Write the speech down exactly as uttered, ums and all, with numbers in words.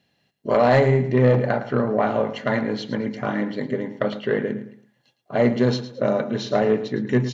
What I did after a while of trying this many times and getting frustrated, I just uh, decided to get